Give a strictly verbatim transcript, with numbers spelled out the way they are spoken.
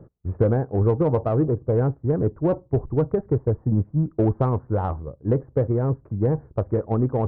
Justement, aujourd'hui, on va parler d'expérience client, mais toi, pour toi, qu'est-ce que ça signifie au sens large? L'expérience client, parce qu'on est conscient